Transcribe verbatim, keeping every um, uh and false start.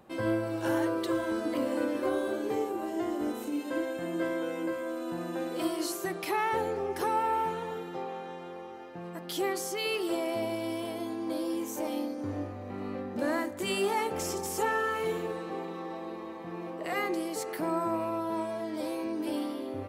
Can't see anything but the exit sign, and it's calling me.